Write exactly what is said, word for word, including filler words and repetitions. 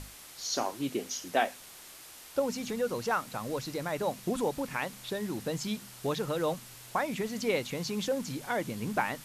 少一点期待。洞悉全球走向，掌握世界脉动，无所不谈，深入分析。我是何荣，寰宇全世界全新升级 二点零 版。